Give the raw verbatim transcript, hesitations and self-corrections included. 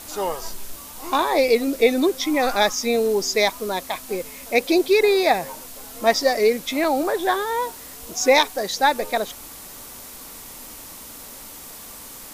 Pessoas. Ah, ele, ele não tinha assim o certo na carteira. É quem queria. Mas ele tinha uma já certas, sabe? Aquelas